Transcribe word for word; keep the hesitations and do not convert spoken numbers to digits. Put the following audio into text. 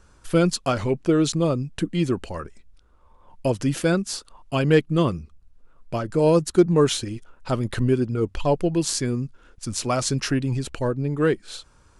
Offense I hope there is none to either party. Of defense I make none, by God's good mercy, having committed no palpable sin since last entreating his pardon and grace.